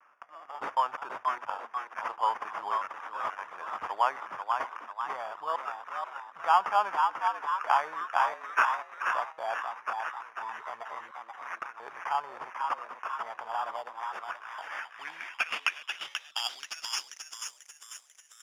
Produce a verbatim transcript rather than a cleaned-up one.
On to the supposed situation. The light, the light, the light. Yeah, well, downtown is downtown. I, I, that's that, that's that. And, and, and, and the, the county is the county is coming up in a lot of other, a lot of other. We.